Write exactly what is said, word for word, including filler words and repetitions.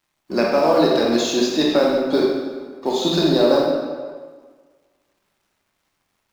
La parole est à Monsieur Stéphane Peu, pour soutenir l'amendement.